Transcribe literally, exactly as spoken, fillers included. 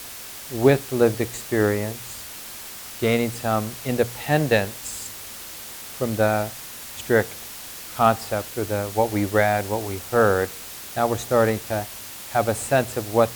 with lived experience, gaining some independence from the strict concept or the what we read, what we heard. Now we're starting to have a sense of what